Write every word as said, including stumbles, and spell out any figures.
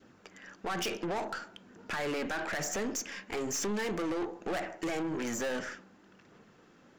Wajek Walk, Paya Lebar Crescent and Sungai Buloh Wetland Reserve.